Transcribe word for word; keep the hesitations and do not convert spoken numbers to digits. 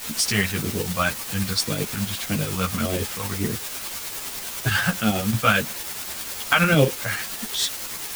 stereotypical, but I'm just like, I'm just trying to live my life over here. um, but I don't know.